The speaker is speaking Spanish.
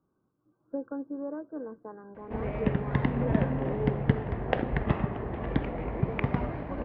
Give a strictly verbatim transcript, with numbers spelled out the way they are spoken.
Se considera que la Salangana llegó a ser